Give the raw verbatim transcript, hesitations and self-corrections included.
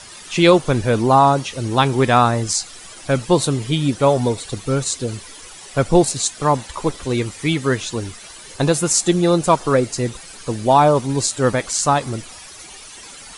She opened her large and languid eyes. Her bosom heaved almost to bursting. Her pulses throbbed quickly and feverishly, and as the stimulant operated, the wild luster of excitement